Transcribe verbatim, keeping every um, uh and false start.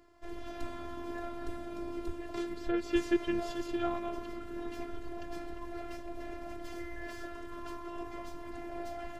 Celle-ci, c'est une six cylindres.